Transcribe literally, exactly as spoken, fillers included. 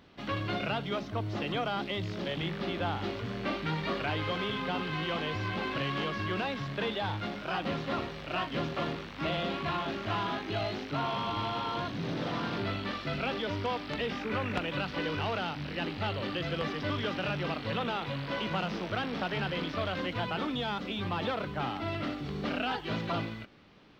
Radioscope, señora, es felicidad. Traigo mil canciones, premios y una estrella. Radioscope, Radioscope, Radioscope. Radioscope es un ondametraje de una hora realizado desde los estudios de Radio Barcelona y para su gran cadena de emisoras de Cataluña y Mallorca. Radioscope.